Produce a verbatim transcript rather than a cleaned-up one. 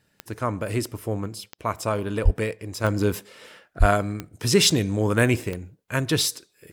to come, but his performance plateaued a little bit in terms of um, positioning more than anything, and just